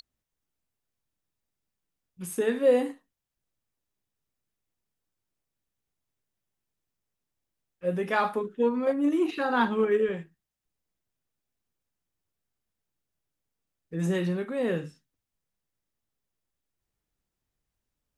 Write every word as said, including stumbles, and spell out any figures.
Você vê. É, daqui a pouco o povo vai me linchar na rua aí, ué. Eles Regina eu conheço.